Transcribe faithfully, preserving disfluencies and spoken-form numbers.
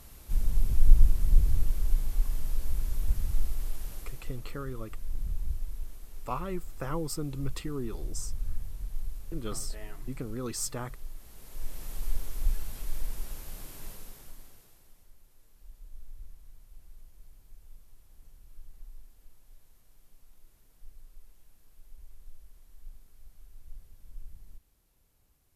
It can carry like five thousand materials. You can just, oh, damn. You can really stack.